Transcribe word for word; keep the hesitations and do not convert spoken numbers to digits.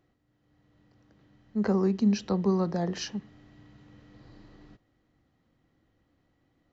галыгин что было дальше